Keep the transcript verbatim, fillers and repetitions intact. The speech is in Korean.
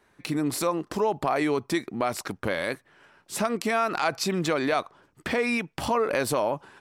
기능성 프로바이오틱 마스크팩, 상쾌한 아침 전략 페이펄에서